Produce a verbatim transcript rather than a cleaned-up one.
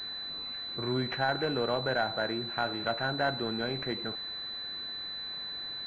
رویکرد لورا به رهبری حقیقتاً در دنیای تکنولوژی